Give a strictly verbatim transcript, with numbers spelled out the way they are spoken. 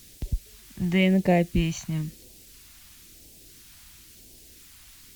днк песня